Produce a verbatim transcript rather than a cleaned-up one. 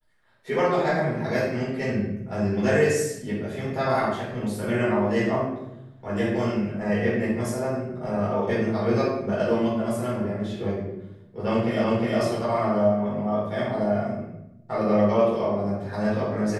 في برضه حاجة من الحاجات، ممكن المدرس يبقى فيه متابعة بشكل مستمر مع ولي الأمر. وليكن آه، ابنك مثلا آه، أو ابن حضرتك بقاله مدة مثلا ما بيعملش الواجب، وده ممكن ممكن يأثر طبعا على م- م- فاهم، على على درجاته أو على امتحاناته أو حاجة زي